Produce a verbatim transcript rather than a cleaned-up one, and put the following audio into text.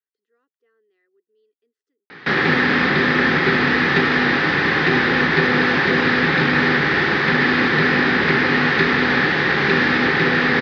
To drop down there would mean instant...